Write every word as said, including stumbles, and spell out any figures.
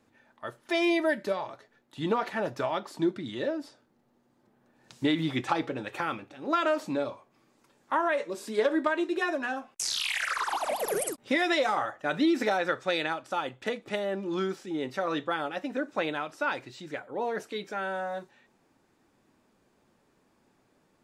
Our favorite dog. Do you know what kind of dog Snoopy is? Maybe you could type it in the comment and let us know. All right, let's see everybody together now. Here they are. Now these guys are playing outside. Pigpen, Lucy, and Charlie Brown. I think they're playing outside because she's got roller skates on.